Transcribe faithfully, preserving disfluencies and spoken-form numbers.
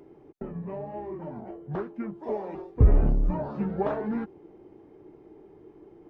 Making false faces, you want it?